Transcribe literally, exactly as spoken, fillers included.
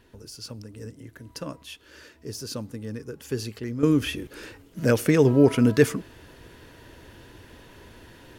Is there something in it you can touch? Is there something in it that physically moves you? They'll feel the water in a different